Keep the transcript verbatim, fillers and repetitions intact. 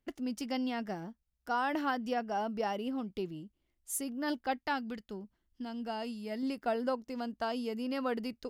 North ಮಿಚಿಗನ್ಯಾಗ ಕಾಡ್‌ಹಾದ್ಯಾಗ ಬ್ಯಾರೆ ಹೊಂಟೀವಿ, signal cut ಆಗ್ಬಿಡ್ತು ನಂಗ ಯಲ್ಲಿ ಕಳದೋಗ್ತಿವಂತ ಯದಿನೇ ವಡದಿತ್ತು.